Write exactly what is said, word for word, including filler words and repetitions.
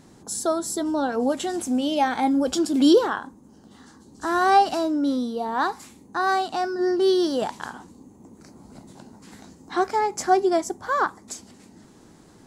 So similar. Which one's Mia and which one's Leah? I am Mia. I am Leah. How can I tell you guys apart?